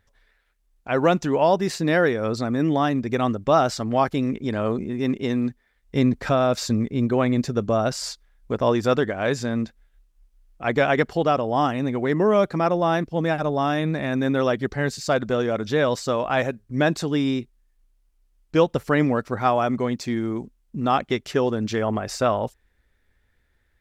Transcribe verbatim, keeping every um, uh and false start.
I run through all these scenarios. I'm in line to get on the bus. I'm walking, you know, in in in cuffs and in going into the bus with all these other guys, and I got I get pulled out of line. They go, Uemura, come out of line, pull me out of line, and then they're like, your parents decide to bail you out of jail. So I had mentally built the framework for how I'm going to not get killed in jail myself.